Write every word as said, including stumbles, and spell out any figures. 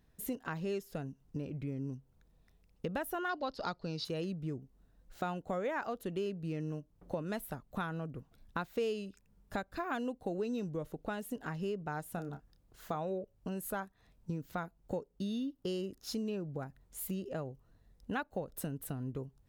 sin aheson na aduonu. Ebesa na aboto akwanhia yi bio. Fa nkore a otode ebienu ko mesa kwan no do. Afei kaka no ko wenyi brofo kwansin ahe baasa na fawo nsa nyimfa ko E A Chinebua C L na ko tentando.